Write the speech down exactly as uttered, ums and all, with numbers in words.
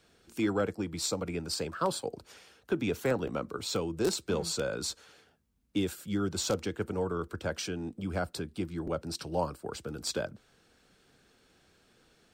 theoretically be somebody in the same household. Could be a family member. So this bill mm-hmm. says if you're the subject of an order of protection, you have to give your weapons to law enforcement instead.